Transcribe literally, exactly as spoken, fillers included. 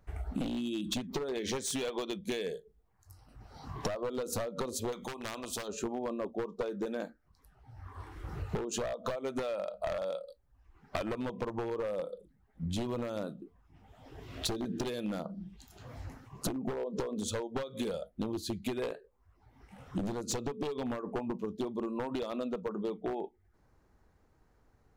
ಈ ಚಿತ್ರ ಯಶಸ್ವಿ ಆಗೋದಕ್ಕೆ ತಾವೆಲ್ಲ ಸಹಕರಿಸಬೇಕು. ನಾನು ಸಹ ಶುಭವನ್ನ ಕೋರ್ತಾ ಇದ್ದೇನೆ. ಬಹುಶಃ ಆ ಕಾಲದ ಅಲ್ಲಮ್ಮ ಪ್ರಭು ಅವರ ಜೀವನ ಚರಿತ್ರೆಯನ್ನ ತಿಳ್ಕೊಳ್ಳುವಂತ ಒಂದು ಸೌಭಾಗ್ಯ ನಿಮಗೆ ಸಿಕ್ಕಿದೆ. ಇದರ ಸದುಪಯೋಗ ಮಾಡಿಕೊಂಡು ಪ್ರತಿಯೊಬ್ಬರು ನೋಡಿ ಆನಂದ ಪಡಬೇಕು.